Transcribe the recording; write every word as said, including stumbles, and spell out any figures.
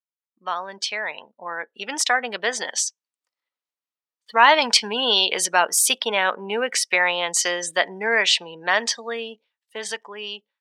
volunteering, or even starting a business. Thriving to me is about seeking out new experiences that nourish me mentally, physically,